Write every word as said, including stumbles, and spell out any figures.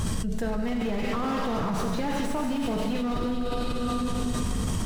sunt membri ai altor asociații sau din potrivă